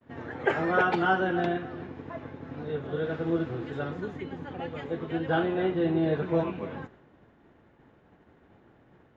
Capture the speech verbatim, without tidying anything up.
আমরা না জানে হুজুরের কাছে মুড়ি ধরছিলাম, একদিন জানি নাই যে নিয়ে এরকম